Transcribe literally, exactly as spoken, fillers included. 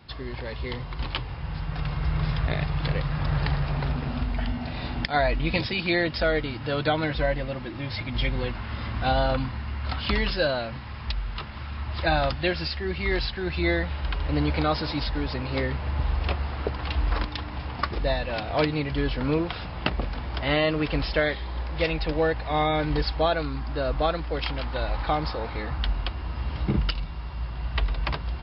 Screws right here. Alright, got it. Alright, you can see here it's already, the odometer's already a little bit loose, you can jiggle it. Um, here's a, uh, there's a screw here, a screw here, and then you can also see screws in here that uh, all you need to do is remove. And we can start getting to work on this bottom, the bottom portion of the console here.